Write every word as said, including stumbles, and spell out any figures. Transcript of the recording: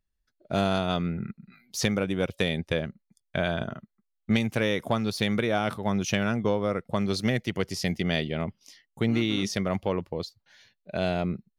um, sembra divertente, uh, mentre quando sei imbriaco, quando c'è un hangover, quando smetti poi ti senti meglio, no? Quindi mm-hmm. sembra un po' l'opposto. Um,